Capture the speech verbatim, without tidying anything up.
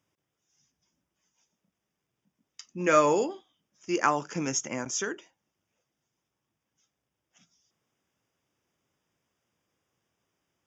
"No," the alchemist answered.